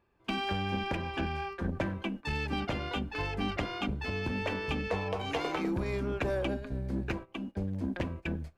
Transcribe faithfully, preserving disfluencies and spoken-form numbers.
Bewildered,